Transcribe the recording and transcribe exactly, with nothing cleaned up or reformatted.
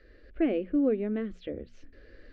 Pray, who were your masters?